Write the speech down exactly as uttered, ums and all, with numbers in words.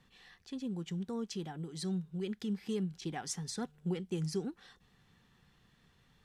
Chương trình của chúng tôi chỉ đạo nội dung Nguyễn Kim Khiêm, chỉ đạo sản xuất Nguyễn Tiến Dũng.